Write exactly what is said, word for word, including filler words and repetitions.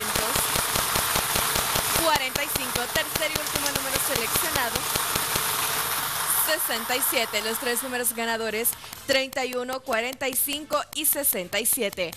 cuarenta y cinco, tercer y último número seleccionado, sesenta y siete. Los tres números ganadores, treinta y uno, cuarenta y cinco y sesenta y siete.